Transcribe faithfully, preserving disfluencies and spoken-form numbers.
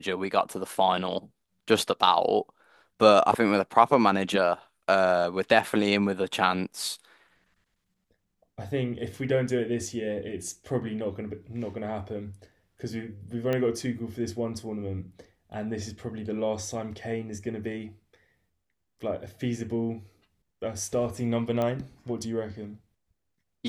we got to the final just about. But I think with a proper manager, uh, we're definitely in with a chance. I think if we don't do it this year, it's probably not going to not going to happen because we we've only got Tuchel for this one tournament, and this is probably the last time Kane is going to be like a feasible uh, starting number nine. What do you reckon?